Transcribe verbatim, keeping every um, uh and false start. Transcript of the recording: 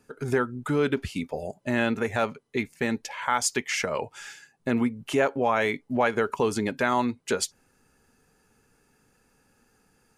they're good people and they have a fantastic show. And we get why why they're closing it down. Just